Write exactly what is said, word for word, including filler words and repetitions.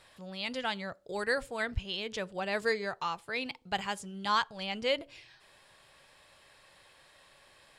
landed on your order form page of whatever you're offering, but has not landed